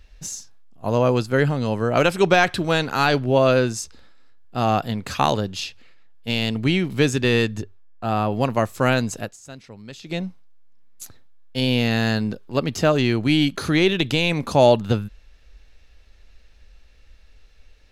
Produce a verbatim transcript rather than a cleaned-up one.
although I was very hungover. I would have to go back to when I was uh, in college, and we visited uh, one of our friends at Central Michigan. And let me tell you, we created a game called the